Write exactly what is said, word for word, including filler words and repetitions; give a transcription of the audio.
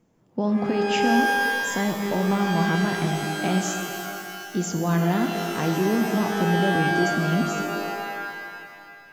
Wong Kwei Cheong, Syed Omar Mohamed and S. Iswara. Are you not familiar with these names?